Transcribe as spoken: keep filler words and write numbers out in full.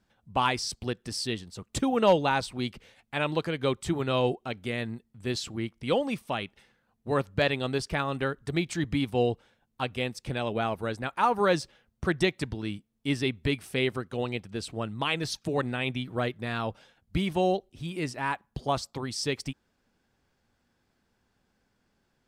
by split decision. So two and oh last week, and I'm looking to go two and oh again this week. The only fight worth betting on this calendar, Dimitri Bivol against Canelo Alvarez. Now, Alvarez, predictably, is a big favorite going into this one, minus four ninety right now. Bivol, he is at plus three sixty.